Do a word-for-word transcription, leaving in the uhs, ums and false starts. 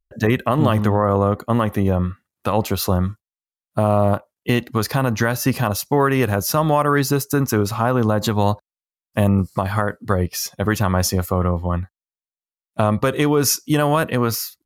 date, unlike mm-hmm. the Royal Oak, unlike the um the Ultra Slim. Uh, it was kind of dressy, kind of sporty. It had some water resistance. It was highly legible, and my heart breaks every time I see a photo of one. Um, but it was, you know what? It was